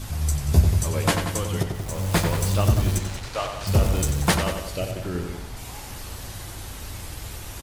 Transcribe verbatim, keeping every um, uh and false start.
Oh wait, closer. Oh, stop the music. Stop, stop the, stop, stop the groove.